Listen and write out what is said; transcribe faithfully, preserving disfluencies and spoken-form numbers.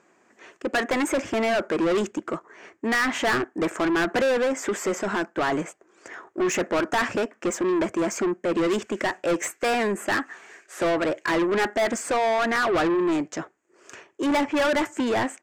que pertenece al género periodístico, narra de forma breve sucesos actuales. Un reportaje, que es una investigación periodística extensa sobre alguna persona o algún hecho. Y las biografías